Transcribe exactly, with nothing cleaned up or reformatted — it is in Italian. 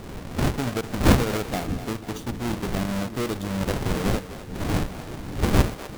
Un convertitore rotante costituito da un motore generatore